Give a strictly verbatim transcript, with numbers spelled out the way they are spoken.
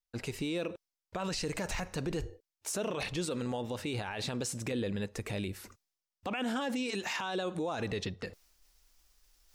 الكثير. بعض الشركات حتى بدأت تسرح جزء من موظفيها علشان بس تقلل من التكاليف. طبعا هذه الحالة واردة جدا.